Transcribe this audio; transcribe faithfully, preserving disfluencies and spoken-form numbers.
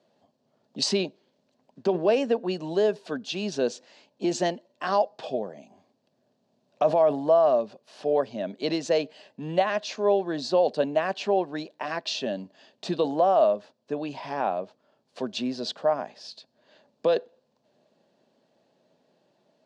You see, the way that we live for Jesus is an outpouring of our love for him. It is a natural result, a natural reaction to the love that we have for Jesus Christ. But